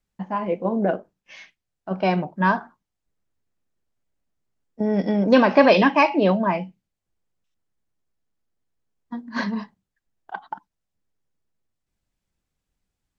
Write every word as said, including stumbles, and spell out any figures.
À, sao thì cũng không được. Ok, một nấc. Ừ, ừ. Nhưng mà cái vị nó khác nhiều không mày?